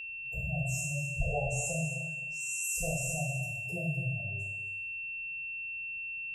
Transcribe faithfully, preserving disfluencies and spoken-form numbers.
trente-cinq, trente-cinq, soixante,